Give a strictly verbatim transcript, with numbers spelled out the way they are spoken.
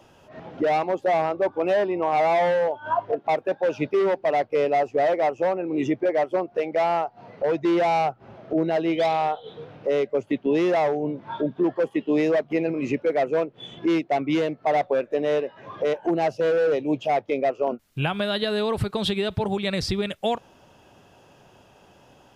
Llevamos trabajando con él y nos ha dado el parte positivo para que la ciudad de Garzón, el municipio de Garzón, tenga hoy día una liga eh, constituida, un, un club constituido aquí en el municipio de Garzón y también para poder tener eh, una sede de lucha aquí en Garzón. La medalla de oro fue conseguida por Julián Steven Or